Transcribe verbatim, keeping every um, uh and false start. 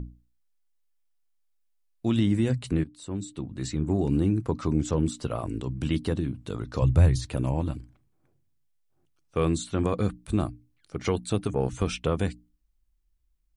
Olivia Knutsson stod i sin våning på Kungsholms strand och blickade ut över Karlbergskanalen. Fönstren var öppna, för trots att det var första veckan